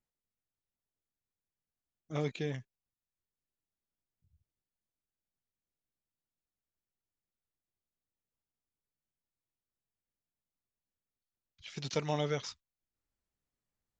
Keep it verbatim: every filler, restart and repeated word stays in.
Ah, ok. Tu fais totalement l'inverse.